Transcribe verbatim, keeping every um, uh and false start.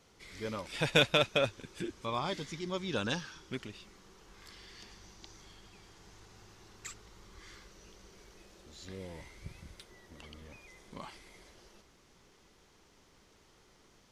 Genau. Bewahrheitet sich immer wieder, ne? Wirklich. So.